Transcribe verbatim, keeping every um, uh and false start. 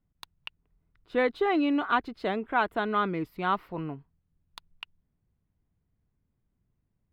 Kyerɛkyerɛnyi no akyekyɛ nkrataa no ama esuafo no.